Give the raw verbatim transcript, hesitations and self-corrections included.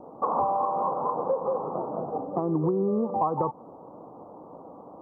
And we are the